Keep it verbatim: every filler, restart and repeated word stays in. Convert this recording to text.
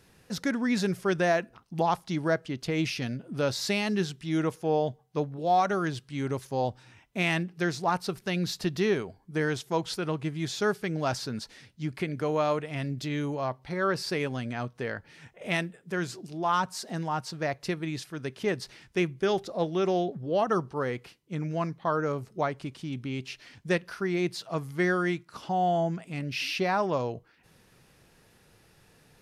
There's good reason for that lofty reputation. The sand is beautiful, the water is beautiful, and there's lots of things to do. There's folks that'll give you surfing lessons. You can go out and do uh, parasailing out there. And there's lots and lots of activities for the kids. They've built a little water break in one part of Waikiki Beach that creates a very calm and shallow